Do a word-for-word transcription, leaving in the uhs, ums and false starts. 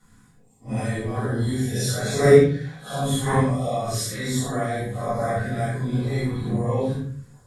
My water youth especially comes from a space where I felt I could not communicate with the world.